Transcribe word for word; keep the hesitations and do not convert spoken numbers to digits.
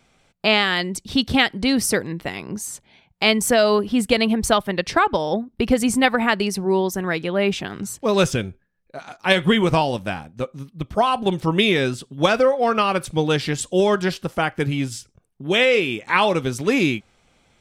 and he can't do certain things. And so he's getting himself into trouble because he's never had these rules and regulations. Well, listen, I agree with all of that. The, the problem for me is whether or not it's malicious or just the fact that he's way out of his league.